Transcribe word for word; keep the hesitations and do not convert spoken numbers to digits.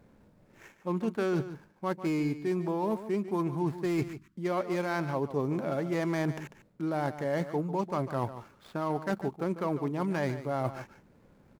Hôm thứ Tư, Hoa Kỳ tuyên bố phiến quân Houthi do Iran hậu thuẫn ở Yemen là kẻ khủng bố toàn cầu sau các cuộc tấn công của nhóm này vào